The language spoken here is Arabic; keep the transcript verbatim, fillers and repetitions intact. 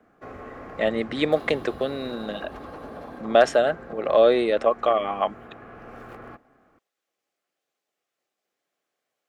يعني بي ممكن تكون مثلا، والاي يتوقع.